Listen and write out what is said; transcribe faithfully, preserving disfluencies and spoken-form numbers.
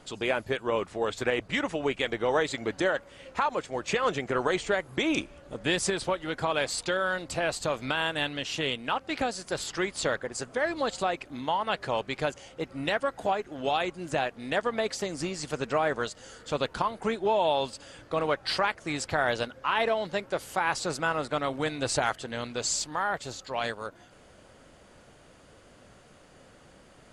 will be on pit road for us today. Beautiful weekend to go racing, but Derek, how much more challenging could a racetrack be? This is what you would call a stern test of man and machine. Not because it's a street circuit. It's very much like Monaco because it never quite widens out, never makes things easy for the drivers. So the concrete walls going to attract these cars, and I don't think the fastest man is going to win this afternoon. The smartest driver